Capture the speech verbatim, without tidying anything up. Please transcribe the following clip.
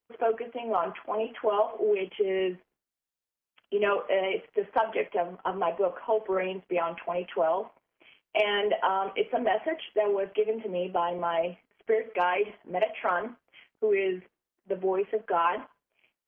focusing on twenty twelve, which is, you know, it's the subject of, of my book, Hope Reigns Beyond twenty twelve. And um, it's a message that was given to me by my spirit guide, Metatron, who is the voice of God.